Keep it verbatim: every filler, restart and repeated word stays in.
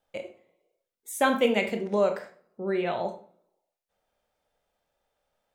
something that could look real.